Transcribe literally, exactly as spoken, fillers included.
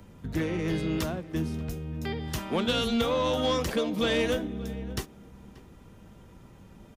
Days like this, when there's no one complaining,